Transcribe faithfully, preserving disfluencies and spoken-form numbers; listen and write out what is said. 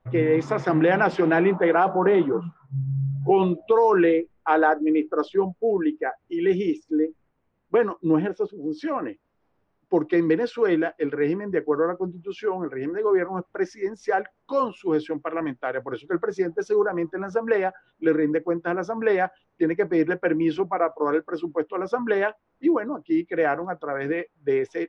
que esa Asamblea Nacional integrada por ellos controle a la administración pública y legisle, bueno, no ejerce sus funciones. Porque en Venezuela el régimen, de acuerdo a la Constitución, el régimen de gobierno es presidencial con sujeción parlamentaria. Por eso que el presidente seguramente en la Asamblea le rinde cuentas a la Asamblea, tiene que pedirle permiso para aprobar el presupuesto a la Asamblea, y bueno, aquí crearon a través de, de ese